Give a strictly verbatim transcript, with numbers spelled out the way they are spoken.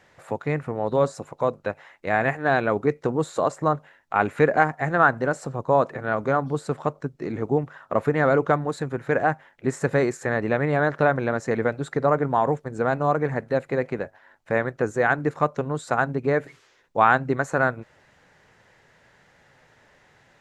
موفقين في موضوع الصفقات ده. يعني احنا لو جيت تبص اصلا على الفرقه، احنا ما عندناش صفقات. احنا لو جينا نبص في خط الهجوم، رافينيا بقاله كام موسم في الفرقه، لسه فايق السنه دي. لامين يامال طالع من لاماسيا. ليفاندوسكي ده راجل معروف من زمان ان هو راجل هداف كده كده. فاهم انت ازاي؟ عندي في خط النص عندي جافي، وعندي مثلا